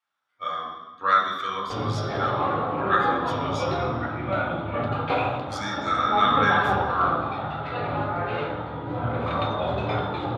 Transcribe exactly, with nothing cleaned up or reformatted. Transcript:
Um, Bradley Phillips was, you know, a reference was, was he uh, nominated for